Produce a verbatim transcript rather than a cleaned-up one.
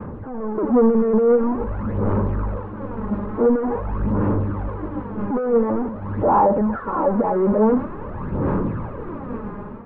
จะพิมพ์ในนี้รู้ไหมนี่นะกลายเป็นข่าวใหญ่ไปแล้ว